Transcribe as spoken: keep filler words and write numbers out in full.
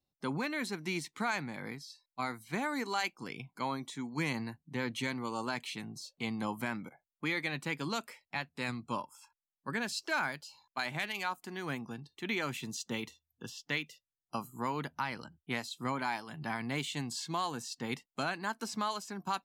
The winners of these primaries are very likely going to win their general elections in November. We are going to take a look at them both. We're going to start by heading off to New England, to the ocean state, the state of Rhode Island. Yes, Rhode Island, our nation's smallest state, but not the smallest in population.